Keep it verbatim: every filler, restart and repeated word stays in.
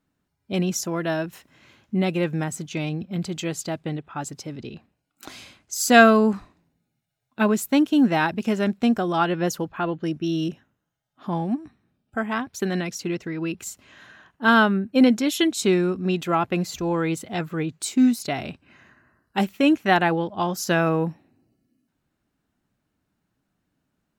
any sort of negative messaging and to just step into positivity. So I was thinking that because I think a lot of us will probably be home, perhaps, in the next two to three weeks. Um, in addition to me dropping stories every Tuesday, I think that I will also